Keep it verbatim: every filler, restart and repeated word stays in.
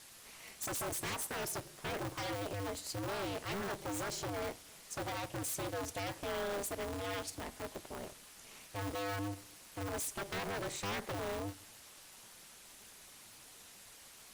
So since that's the most important part of the image to me, I'm going to position it so that I can see those dark areas that are nearest my focal point. And then I'm going to skip over the sharpening